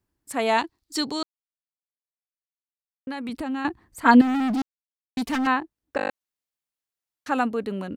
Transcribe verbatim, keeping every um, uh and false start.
साया जोबोद बिथाङा सानोमोन दि बिथाङा खालामबोदोंमोन।